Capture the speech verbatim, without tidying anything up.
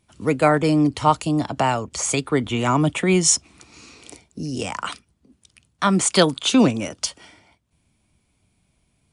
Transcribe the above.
regarding talking about sacred geometries, yeah, I'm still chewing it.